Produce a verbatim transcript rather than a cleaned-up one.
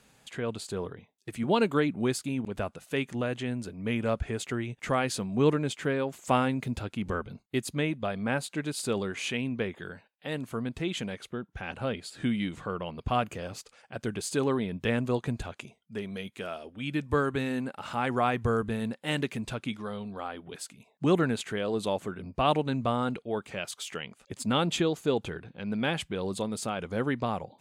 Trail Distillery. If you want a great whiskey without the fake legends and made-up history, try some Wilderness Trail Fine Kentucky Bourbon. It's made by master distiller Shane Baker and fermentation expert Pat Heist, who you've heard on the podcast, at their distillery in Danville, Kentucky. They make a wheated bourbon, a high rye bourbon, and a Kentucky-grown rye whiskey. Wilderness Trail is offered in bottled in bond or cask strength. It's non-chill filtered, and the mash bill is on the side of every bottle.